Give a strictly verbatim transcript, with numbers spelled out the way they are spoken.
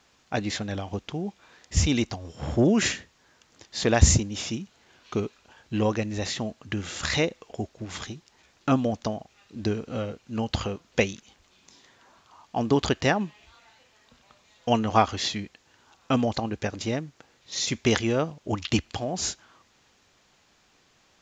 additionnel en retour. S'il est en rouge, cela signifie que l'organisation devrait recouvrer un montant de euh, notre paye. En d'autres termes, on aura reçu un montant de per diem supérieur aux dépenses